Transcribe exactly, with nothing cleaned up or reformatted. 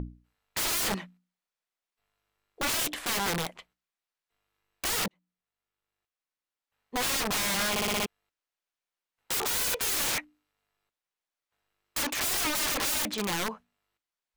Dad! Wait for a minute. Dad! Never mind. Why there? I'm trying really hard, you know.